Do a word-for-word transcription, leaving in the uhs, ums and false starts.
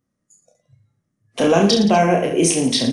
The London Borough of Islington